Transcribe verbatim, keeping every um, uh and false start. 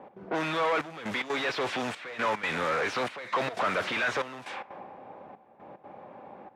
un nuevo álbum en vivo y eso fue un fenómeno. Eso fue como cuando aquí lanzaron un